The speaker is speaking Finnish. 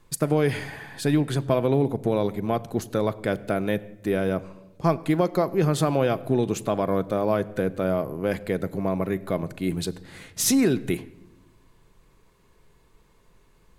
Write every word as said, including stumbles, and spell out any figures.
Sitä voi sen julkisen palvelun ulkopuolellakin matkustella, käyttää nettiä ja hankkii vaikka ihan samoja kulutustavaroita ja laitteita ja vehkeitä kuin maailman rikkaammatkin ihmiset. Silti